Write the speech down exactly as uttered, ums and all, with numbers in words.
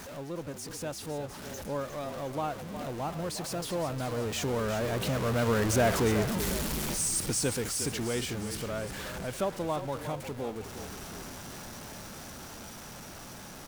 a little bit successful, or uh, a lot a lot more successful. I'm not really sure. I, I can't remember exactly specific situations, but I, I felt a lot more comfortable with